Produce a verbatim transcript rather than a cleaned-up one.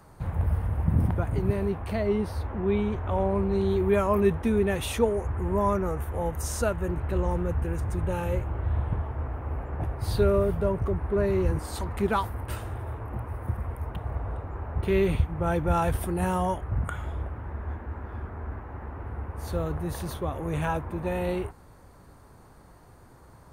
But in any case, we only we are only doing a short run of, of seven kilometers today. So don't complain and suck it up. Okay, bye bye for now. So this is what we have today.